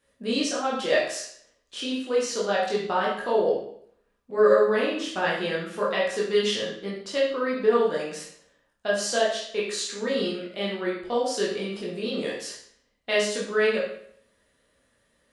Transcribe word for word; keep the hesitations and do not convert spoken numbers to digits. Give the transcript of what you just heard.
These objects, chiefly selected by Cole, were arranged by him for exhibition in temporary buildings of such extreme and repulsive inconvenience as to bring